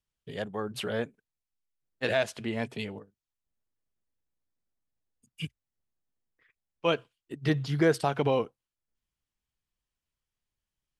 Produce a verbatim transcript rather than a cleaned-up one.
Edwards, right? It has to be Anthony Edwards. But did you guys talk about